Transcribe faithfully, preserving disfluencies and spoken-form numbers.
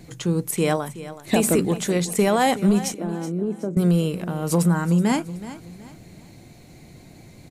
určujú ciele. Ty si určuješ ciele, my, my sa s nimi zoznámime